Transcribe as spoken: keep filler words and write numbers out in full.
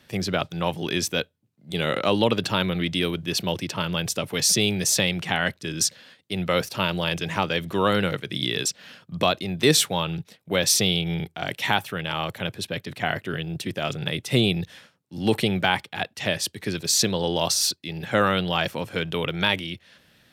things about the novel is that, you know, a lot of the time when we deal with this multi-timeline stuff, we're seeing the same characters in both timelines and how they've grown over the years. But in this one, we're seeing uh, Catherine, our kind of perspective character in two thousand eighteen, looking back at Tess because of a similar loss in her own life of her daughter Maggie.